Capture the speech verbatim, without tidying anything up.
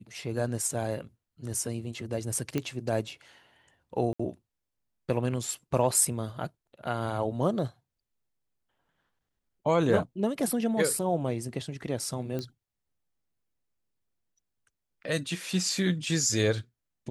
chegar nessa, nessa inventividade, nessa criatividade, ou pelo menos próxima à, à humana? Não, Olha, não em questão de eu- emoção, mas em questão de criação mesmo. é difícil dizer,